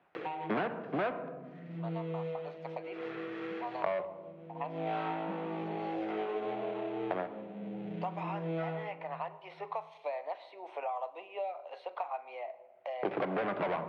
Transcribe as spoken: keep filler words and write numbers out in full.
مات مات انا خلصت حديث اه طبعا انا كان عندي ثقة في نفسي وفي العربية ثقة عمياء وفي ربنا طبعا.